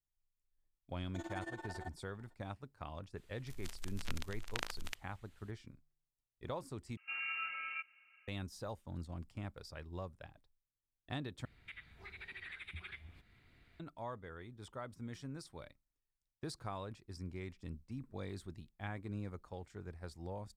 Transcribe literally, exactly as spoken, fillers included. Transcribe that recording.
Wyoming Catholic is a conservative Catholic college that educates students in great books and Catholic tradition. It also teaches ban cell phones on campus. I love that. And it turns Arbery describes the mission this way. This college is engaged in deep ways with the agony of a culture that has lost